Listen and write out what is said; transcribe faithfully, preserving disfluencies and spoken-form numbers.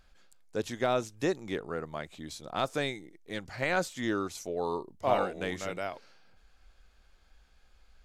that you guys didn't get rid of Mike Houston. I think in past years for Pirate oh, Nation, no doubt.